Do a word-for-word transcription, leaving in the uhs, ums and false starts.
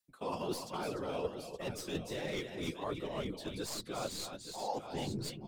co-host Tyler Rose, and today we are going to discuss all things